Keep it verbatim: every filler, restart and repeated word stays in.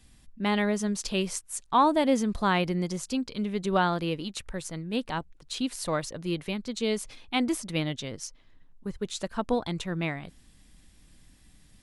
Mannerisms, tastes, all that is implied in the distinct individuality of each person make up the chief source of the advantages and disadvantages with which the couple enter marriage.